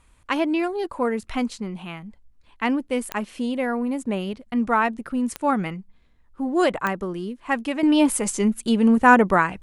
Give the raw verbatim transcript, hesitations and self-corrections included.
I had nearly a quarter's pension in hand, and with this I feed Arowhena's maid and bribe the Queen's foreman, who would, I believe, have given me assistance even without a bribe.